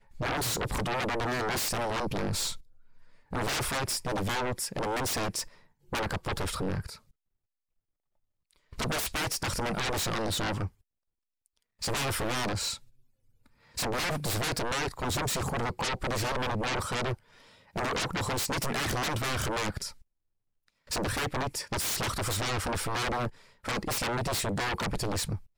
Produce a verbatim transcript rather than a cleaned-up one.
basis op gedurende meer lasten en rampjes. Een welvaart die de wereld en de mensheid bijna kapot heeft gemaakt. Tot mijn spijt dachten mijn ouders er anders over. Ze waren verraders. Ze bleven op de zwarte markt consumptiegoederen kopen die ze helemaal niet nodig hadden en die ook nog eens niet in eigen land waren gemaakt. Ze begrepen niet dat ze slachtoffers waren van de verleidingen van het islamitisch judo-kapitalisme.